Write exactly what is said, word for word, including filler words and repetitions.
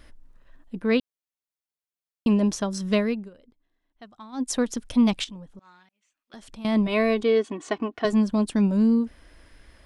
A great themselves very good, have odd sorts of connection with lies, left-hand marriages and second cousins once removed,